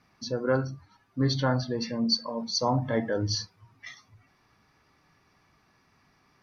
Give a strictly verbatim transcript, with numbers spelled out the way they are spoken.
several mistranslations of song titles.